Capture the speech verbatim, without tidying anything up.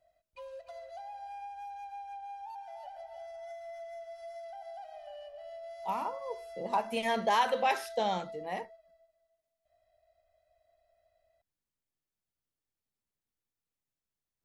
Ah, você já tinha andado bastante, né?